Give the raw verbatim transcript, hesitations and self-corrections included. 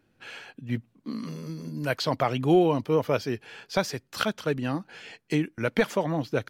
du accent parigot un peu, enfin c'est ça c'est très très bien, et la performance d'acteur